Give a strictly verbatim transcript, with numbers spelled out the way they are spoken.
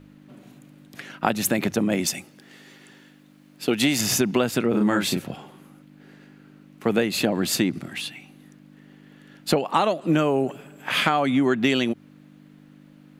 I just think it's amazing. So Jesus said, blessed are the merciful, for they shall receive mercy. So I don't know how you are dealing